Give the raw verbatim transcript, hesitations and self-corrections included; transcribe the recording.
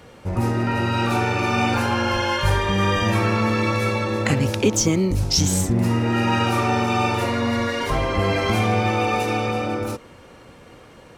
Avec Étienne Gis.